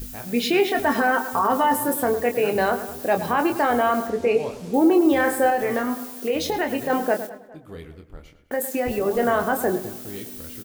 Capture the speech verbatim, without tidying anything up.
विशेषतः आवाससङ्कटेन प्रभावितानां कृते भूमिन्यास ऋणं क्लेशरहितं कर्तुं योजनाः सन्ति।